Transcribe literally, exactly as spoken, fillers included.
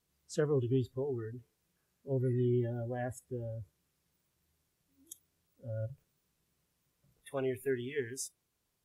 several degrees poleward over the uh, last uh, uh, twenty or thirty years.